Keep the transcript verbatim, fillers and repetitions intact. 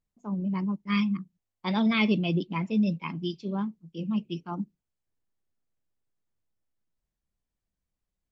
Xong rồi mới bán offline hả? Bán online thì mày định bán trên nền tảng gì chưa? Có kế hoạch gì không?